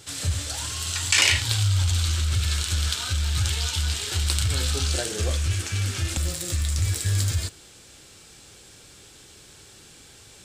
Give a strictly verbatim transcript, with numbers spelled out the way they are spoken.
ಸೂಪರಾಗಿರುವ